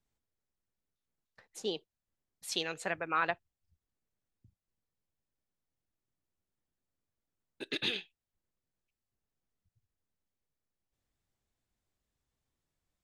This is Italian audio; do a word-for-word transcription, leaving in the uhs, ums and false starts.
Sì, sì, non sarebbe male.